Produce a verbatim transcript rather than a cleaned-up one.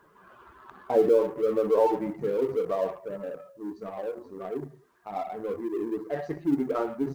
I don't remember all the details about uh, Rizal's life. Uh, I know he, he was executed on this